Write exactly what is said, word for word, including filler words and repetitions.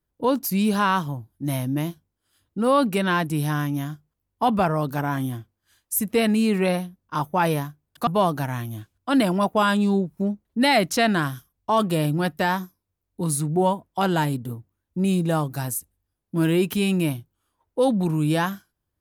Otu ihe ahụ na-eme n'oge na-adịghị anya. Ọ bara ọgaranya site n'ire akwa ya ka ọ baa ọgaranya. Ọ na-enwekwa anya ukwu, na-eche na ọ ga-enweta ozugbo ọlaedo niile ọgazi nwere ike inye. O gburu ya